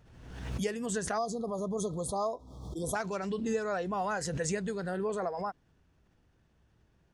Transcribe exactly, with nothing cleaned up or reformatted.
Y él mismo se estaba haciendo pasar por secuestrado y le estaba cobrando un dinero a la misma mamá, setecientos cincuenta mil pesos a la mamá.